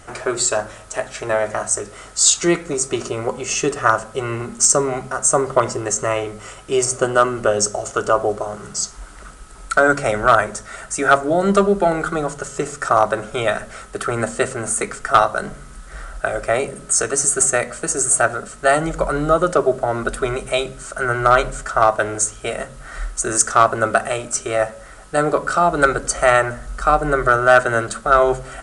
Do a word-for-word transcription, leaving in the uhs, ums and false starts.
Docosahexaenoic acid. Strictly speaking, what you should have in some at some point in this name is the numbers of the double bonds. Okay, right. So you have one double bond coming off the fifth carbon here, between the fifth and the sixth carbon. Okay, so this is the sixth, this is the seventh. Then you've got another double bond between the eighth and the ninth carbons here. So this is carbon number eight here. Then we've got carbon number ten, carbon number eleven and twelve,